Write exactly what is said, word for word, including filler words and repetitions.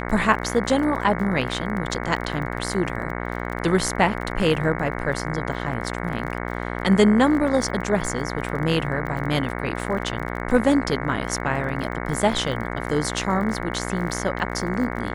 Perhaps the general admiration which at that time pursued her, the respect paid her by persons of the highest rank, and the numberless addresses which were made her by men of great fortune, prevented my aspiring at the possession of those charms which seemed so absolutely